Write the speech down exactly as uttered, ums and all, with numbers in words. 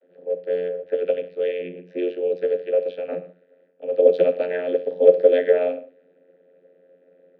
הצוות המקצועי הצהיר שהוא רוצה בתחילת השנה. המטרות של נתניה לפחות כרגע